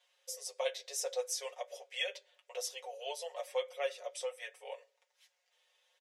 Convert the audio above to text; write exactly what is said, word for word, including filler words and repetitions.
sobald die Dissertation approbiert und das Rigorosum erfolgreich absolviert wurden.